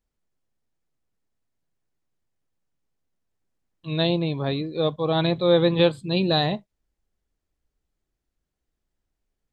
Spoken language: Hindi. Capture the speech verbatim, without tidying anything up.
नहीं नहीं भाई, अ, पुराने तो एवेंजर्स नहीं लाए हैं।